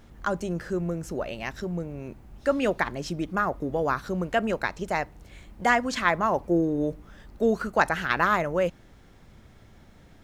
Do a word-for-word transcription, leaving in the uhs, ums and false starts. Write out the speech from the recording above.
เอาจริงคือมึงสวยอย่างเงี้ยคือมึงก็มีโอกาสในชีวิตมากกว่ากูป่าววะคือมึงก็มีโอกาสที่จะได้ผู้ชายมากกว่ากูกูคือกว่าจะหาได้นะเว้ย